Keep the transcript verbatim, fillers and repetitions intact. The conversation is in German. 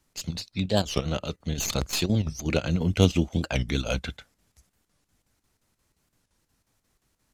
Als Mitglieder seiner Administration wurde eine Untersuchung eingeleitet.